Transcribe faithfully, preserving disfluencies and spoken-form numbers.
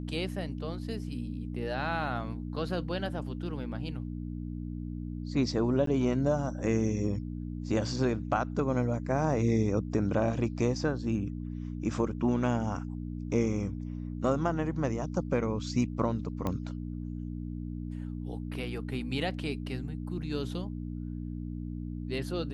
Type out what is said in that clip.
riqueza entonces y, y te da cosas buenas a futuro, me imagino. Sí, según la leyenda, eh, si haces el pacto con el Bacá, eh, obtendrás riquezas y, y fortuna, eh, no de manera inmediata, pero sí pronto, pronto. Ok, ok, mira que, que es muy curioso de eso,